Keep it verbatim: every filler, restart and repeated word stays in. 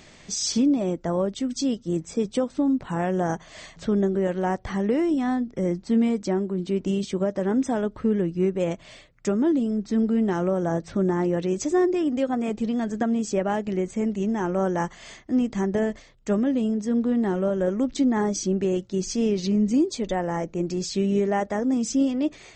시내 더 죽지기 최적선 발라 초능거라 탈려야 주메 장군주디 슈가다람살 쿠르 유베 조물링 중군 나로라 초나 요리 차산데 인디간에 드링아즈 담니 셰바길레 첸디 나로라 니 탄데 조물링 중군 나로라 룹지나 신베 기시 린진 치라라 덴디 슈유라 당능시니